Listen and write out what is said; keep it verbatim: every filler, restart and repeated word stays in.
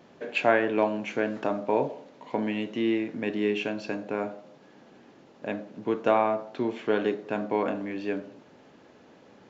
Chai Long Chuen Temple Community Mediation Centre and Buddha Tooth Relic Temple and Museum